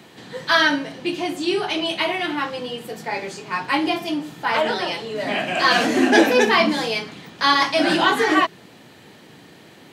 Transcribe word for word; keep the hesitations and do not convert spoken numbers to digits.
Um, because you, I mean, I don't know how many subscribers you have. I'm guessing five million. I don't know either. Um, let's say five million. Uh, and but you also have